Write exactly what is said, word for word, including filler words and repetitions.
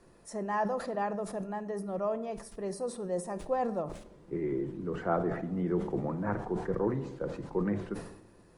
Senado, Gerardo Fernández Noroña expresó su desacuerdo. Eh, los ha definido como narcoterroristas y con esto